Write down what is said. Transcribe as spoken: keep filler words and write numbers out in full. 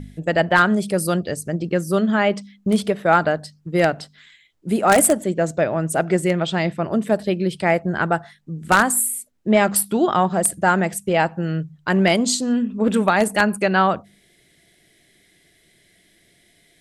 Wenn der Darm nicht gesund ist, wenn die Gesundheit nicht gefördert wird, wie äußert sich das bei uns? Abgesehen wahrscheinlich von Unverträglichkeiten, aber was merkst du auch als Darmexperten an Menschen, wo du weißt ganz genau,